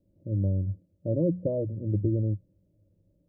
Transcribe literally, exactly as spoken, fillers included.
I mean, I know it's hard in the beginning,